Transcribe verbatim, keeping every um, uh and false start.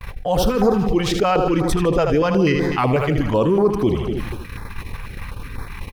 অসাধারণ পরিষ্কার পরিচ্ছন্নতা দেওয়া নিয়ে আমরা কিন্তু গর্ববোধ করি।